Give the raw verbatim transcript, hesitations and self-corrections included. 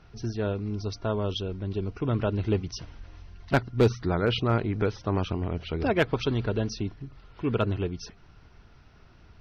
Decyzja została, że będziemy klubem radnych Lewicy. Tak, bez dla Leszna i bez Tomasza Malewskiego. Tak jak w poprzedniej kadencji, klub radnych Lewicy.